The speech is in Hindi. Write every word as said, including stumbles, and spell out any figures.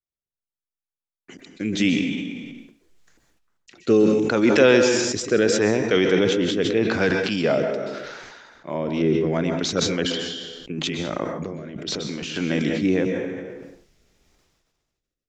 जी। तो कविता इस इस तरह से है, कविता का शीर्षक है घर की याद, और ये भवानी प्रसाद मिश्र, जी हाँ, भवानी प्रसाद मिश्र ने लिखी है।